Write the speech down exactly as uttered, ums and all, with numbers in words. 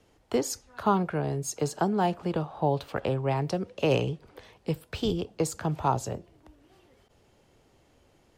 This congruence is unlikely to hold for a random A if P is composite.